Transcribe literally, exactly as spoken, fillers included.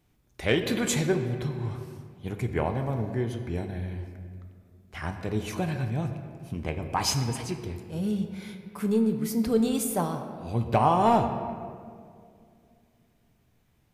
데이트도 제대로 못하고 이렇게 면회만 오게 해서 미안해. 다음 달에 휴가 나가면 내가 맛있는 거 사줄게. 에이, 군인이 무슨 돈이 있어. 어, 나